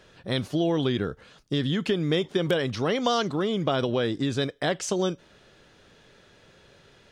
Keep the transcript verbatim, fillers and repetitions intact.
and floor leader. If you can make them better, and Draymond Green, by the way, is an excellent